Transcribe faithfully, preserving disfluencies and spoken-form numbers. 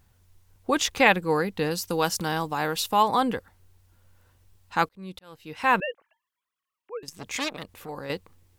Which category does the West Nile virus fall under? How can you tell if you have it? What is the treatment for it?